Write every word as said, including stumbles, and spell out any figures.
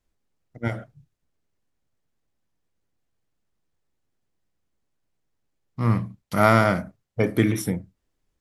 Evet. Hı. Ha, tedbirlisin.